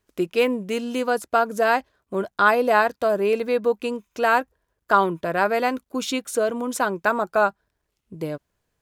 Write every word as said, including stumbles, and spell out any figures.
ताकतिकेन दिल्ली वचपाक जाय म्हूण आयल्यार तो रेल्वे बूकिंग क्लार्क कावंटरावेल्यान कुशीक सर म्हूण सांगता म्हाका. देव